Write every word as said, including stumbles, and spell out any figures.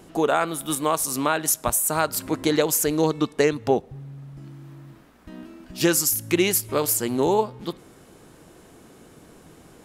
curar-nos dos nossos males passados, porque Ele é o Senhor do tempo. Jesus Cristo é o Senhor do tempo.